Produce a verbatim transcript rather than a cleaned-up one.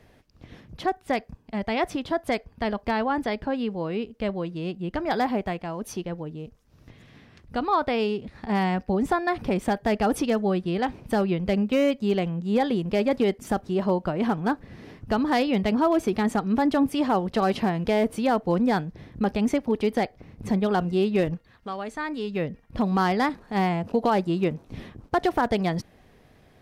出席誒、呃、第一次出席第六屆灣仔區議會嘅會議，而今日咧係第九次嘅會議。咁我哋誒、呃、本身咧，其實第九次嘅會議咧就原定於二零二一年嘅一月十二號舉行啦。咁喺原定開會時間十五分鐘之後，在場嘅只有本人、麥景釋副主席、陳玉林議員、羅偉珊議員同埋咧誒顧國毅議員，不足法定人數。